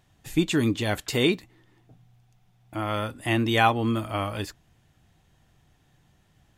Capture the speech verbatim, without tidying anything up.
featuring Geoff Tate, uh, and the album uh, is